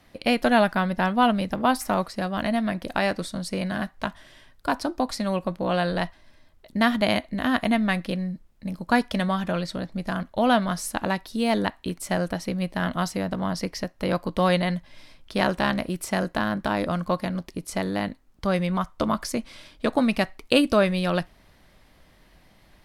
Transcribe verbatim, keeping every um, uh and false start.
Ei todellakaan mitään valmiita vastauksia, vaan enemmänkin ajatus on siinä, että katson boksin ulkopuolelle, nähde, näe enemmänkin niin kuin kaikki ne mahdollisuudet, mitä on olemassa. Älä kiellä itseltäsi mitään asioita, vaan siksi, että joku toinen kieltää ne itseltään tai on kokenut itselleen toimimattomaksi. Joku, mikä ei toimi jolle